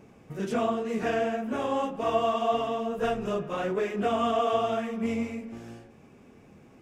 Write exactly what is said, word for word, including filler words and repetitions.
The jolly hen above and the byway nigh me,